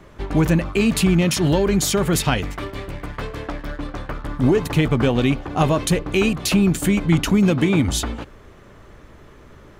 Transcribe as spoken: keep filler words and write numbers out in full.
with an eighteen inch loading surface height, width capability of up to eighteen feet between the beams,